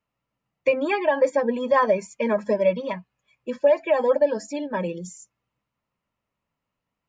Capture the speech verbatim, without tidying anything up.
Tenía grandes habilidades en orfebrería y fue el creador de los Silmarils.